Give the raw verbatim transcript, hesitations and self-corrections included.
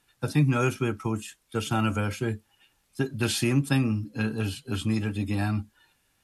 I think now as we approach this anniversary, the, the same thing is, is needed again.